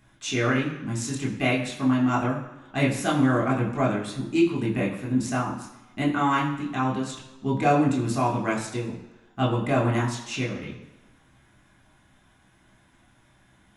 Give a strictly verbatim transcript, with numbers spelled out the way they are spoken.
Charity, my sister, begs for my mother. I have somewhere or other brothers who equally beg for themselves. And I, the eldest, will go and do as all the rest do. I will go and ask Charity.